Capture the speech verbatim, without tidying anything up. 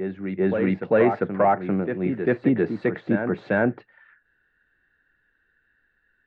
is replace, is replace approximately fifty to sixty percent